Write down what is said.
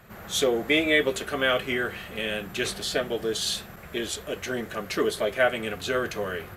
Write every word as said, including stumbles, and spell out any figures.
So being able to come out here and just assemble this is a dream come true. It's like having an observatory